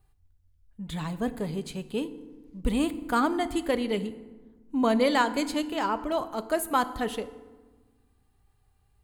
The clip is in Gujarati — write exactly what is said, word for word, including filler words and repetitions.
ડ્રાઈવર કહે છે કે બ્રેક કામ નથી કરી રહી. મને લાગે છે કે આપણો અકસ્માત થશે.